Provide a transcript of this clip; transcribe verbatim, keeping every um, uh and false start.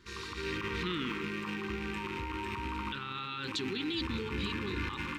Hmm. Uh, do we need more people up